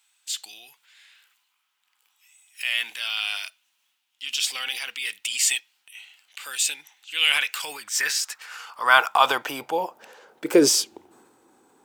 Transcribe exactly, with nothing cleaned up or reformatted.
school. And uh, you're just learning how to be a decent person. You learn how to coexist around other people. Because